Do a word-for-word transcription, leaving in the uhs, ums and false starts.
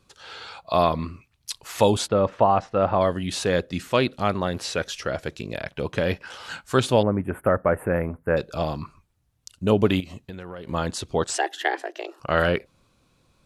um, FOSTA, FOSTA, however you say it, the Fight Online Sex Trafficking Act, okay? First of all, let me just start by saying that um, nobody in their right mind supports sex trafficking, all right?